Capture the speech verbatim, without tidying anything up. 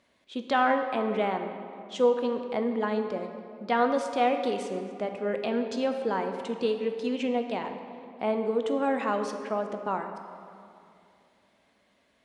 She turned and ran, choking and blinded, down the staircases that were empty of life to take refuge in a cab and go to her house across the park.